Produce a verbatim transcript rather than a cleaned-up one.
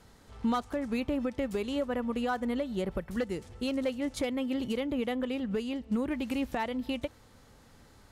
மக்கள் வீட்டை விட்டு வெளியே வர முடியாத நிலை ஏற்பட்டுள்ளது. இந்நிலையில் சென்னையில் இரண்டு இடங்களில் வெயில் நூறு டிகிரி ஃபாரன்ஹீட்